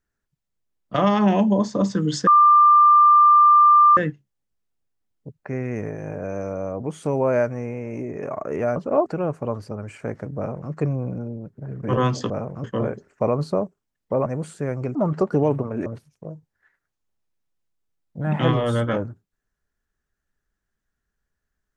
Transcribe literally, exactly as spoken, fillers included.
اه هو اصلا قصر فرساي. اوكي. آه، بص هو يعني يعني اه ترى فرنسا، انا مش فاكر بقى، ممكن فرنسا. بقى فرنسا. فرنسا. فرنسا يعني، بص يعني انجلترا منطقي برضه من الامس. ما حلو اه لا لا. السؤال.